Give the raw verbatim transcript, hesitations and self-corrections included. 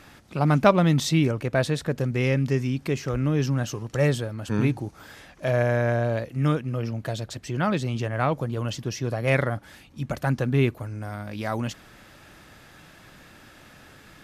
Lamentablement sí, el que passa és que també hem de dir que això no és una sorpresa, m'explico. Mm. Eh, no, no és un cas excepcional, és en general quan hi ha una situació de guerra i per tant també quan eh, hi ha una